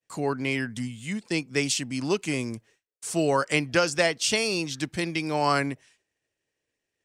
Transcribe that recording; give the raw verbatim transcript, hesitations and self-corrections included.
coordinator do you think they should be looking for? And does that change depending on